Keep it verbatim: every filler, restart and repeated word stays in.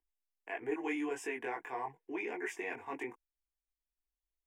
At Midway U S A dot com, we understand hunting